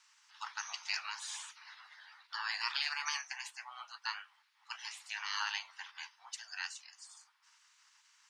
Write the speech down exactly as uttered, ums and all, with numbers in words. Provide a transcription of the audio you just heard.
por permitirnos navegar libremente en este mundo tan congestionado de la internet. Muchas gracias.